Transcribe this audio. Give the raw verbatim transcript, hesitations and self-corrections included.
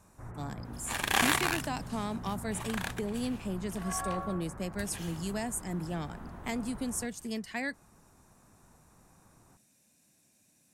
Lines. Newspapers dot com offers a billion pages of historical newspapers from the U S and beyond, and you can search the entire